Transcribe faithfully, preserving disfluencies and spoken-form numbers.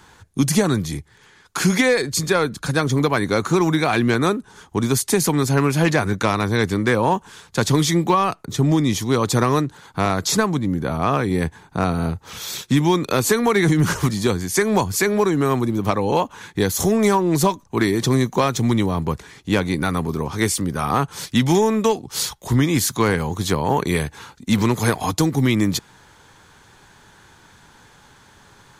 어떻게 하는지. 그게 진짜 가장 정답 아닐까요? 그걸 우리가 알면은 우리도 스트레스 없는 삶을 살지 않을까 하는 생각이 드는데요. 자, 정신과 전문의시고요. 저랑은 아, 친한 분입니다. 예, 아, 이분 아, 생머리가 유명한 분이죠. 생머, 생머로 유명한 분입니다. 바로 예, 송형석 우리 정신과 전문의와 한번 이야기 나눠보도록 하겠습니다. 이분도 고민이 있을 거예요. 그죠? 예, 이분은 과연 어떤 고민이 있는지.